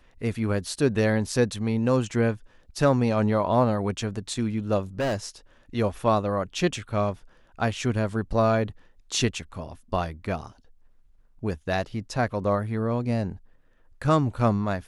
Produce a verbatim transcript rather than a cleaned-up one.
If you had stood there and said to me, Nozdrev, tell me on your honor which of the two you love best, your father or Chichikov, I should have replied, Chichikov, by God. With that he tackled our hero again. Come, come, my